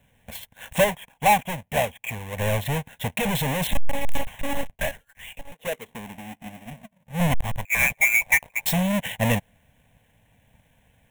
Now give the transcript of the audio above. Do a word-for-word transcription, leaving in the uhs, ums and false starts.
Folks, laughter does cure what ails you, so give us a listen. Better. Each episode of